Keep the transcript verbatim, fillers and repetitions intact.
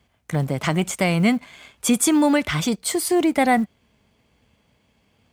그런데 다그치다에는 지친 몸을 다시 추스리다란